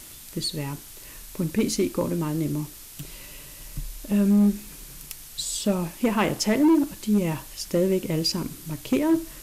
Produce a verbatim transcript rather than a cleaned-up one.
desværre. På en P C går det meget nemmere. Øhm, så her har jeg tallene, og de er stadigvæk alle sammen markeret.